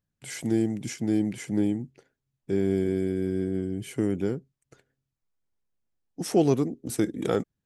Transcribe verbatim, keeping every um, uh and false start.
Düşüneyim, düşüneyim, düşüneyim. Ee, şöyle. U F O'ların mesela yani